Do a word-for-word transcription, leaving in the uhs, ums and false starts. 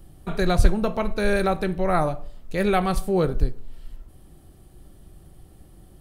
La segunda parte de la temporada, que es la más fuerte,